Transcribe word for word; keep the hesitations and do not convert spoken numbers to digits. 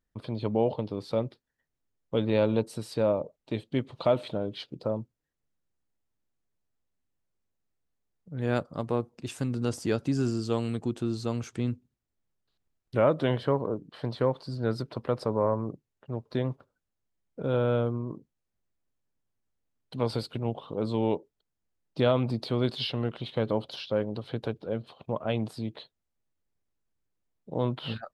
Finde ich aber auch interessant, weil die ja letztes Jahr D F B-Pokalfinale gespielt haben. Ja, aber ich finde, dass die auch diese Saison eine gute Saison spielen. Ja, denke ich auch, äh, finde ich auch, die sind ja siebter Platz, aber haben genug Ding. Ähm, Was heißt genug? Also, die haben die theoretische Möglichkeit aufzusteigen. Da fehlt halt einfach nur ein Sieg. Und Ja.